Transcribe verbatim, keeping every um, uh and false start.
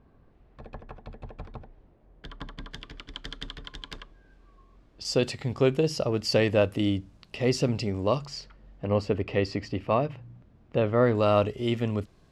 So to conclude this, I would say that the K seventeen Lux and also the K sixty-five, they're very loud even with